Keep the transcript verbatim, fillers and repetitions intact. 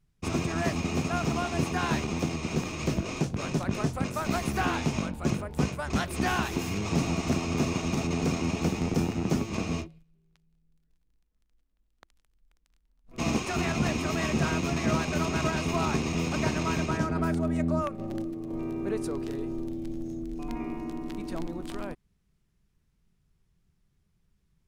Come on, let's die! Run, run, run, run, run, let's die! Run, run, run, run, run, let's die! Tell me how to live, tell me how to die, I'm living your life and I'll never ask why! I've got no mind of my own, I might as well be a clone! But it's okay. You tell me what's right.